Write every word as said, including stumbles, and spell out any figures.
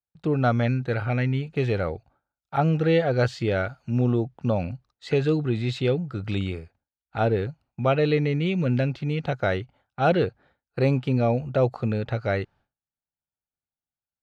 Tournament देरहानायनि गेजेराव, Andre आगासिआ मुलुग नं सेजौ ब्रैजिसे आव गोग्लैयो आरो बादायलायनायनि मोनदांथिनि थाखाय आरो रैंकिंआव दावखोनो थाखाय।